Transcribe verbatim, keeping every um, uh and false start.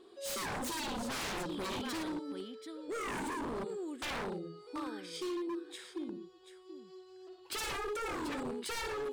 上见下回舟，误入化身处。争渡争